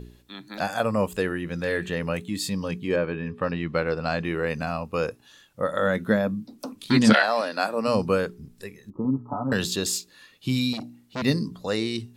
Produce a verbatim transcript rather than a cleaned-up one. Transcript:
Mm-hmm. I, I don't know if they were even there, J Mike. You seem like you have it in front of you better than I do right now, but or, or I grab Keenan Allen. I don't know, but James Conner is just he he didn't play